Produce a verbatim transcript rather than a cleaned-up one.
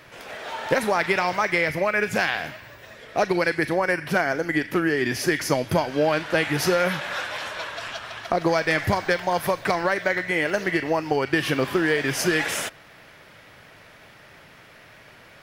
That's why I get all my gas one at a time. I go in that bitch one at a time. Let me get three eighty-six on pump one. Thank you, sir. I go out there and pump that motherfucker, come right back again. Let me get one more additional three eighty-six.